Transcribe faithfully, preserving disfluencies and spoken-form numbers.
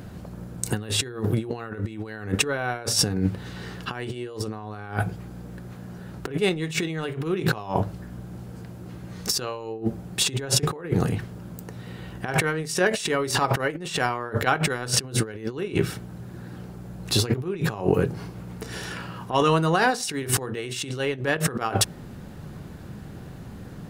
unless you're you want her to be wearing a dress and high heels and all that. But again, you're treating her like a booty call, so she dressed accordingly. After having sex, she always hopped right in the shower, got dressed, and was ready to leave, just like a booty call would. Although in the last three to four days, she'd lay in bed for about